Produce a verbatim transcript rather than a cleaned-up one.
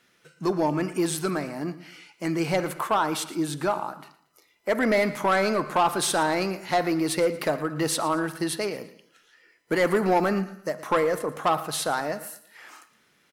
The woman is the man, and the head of Christ is God. Every man praying or prophesying, having his head covered, dishonoreth his head. But every woman that prayeth or prophesieth